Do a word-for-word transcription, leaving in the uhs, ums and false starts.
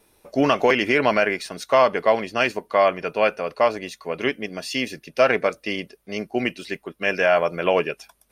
Kuna Coili firmamärgiks on skaab ja kaunis naisvokaal, mida toetavad kaasakiskuvad rütmid, massiivsed kitarripartiid ning kummituslikult meeldejäävad meloodiad.